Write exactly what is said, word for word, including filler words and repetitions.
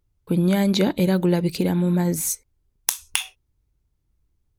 ku nnyanja era gulabikira mu mazzi.